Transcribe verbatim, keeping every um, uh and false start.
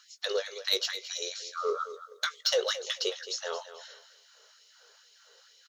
He's been living with H I V for like fifteen years now.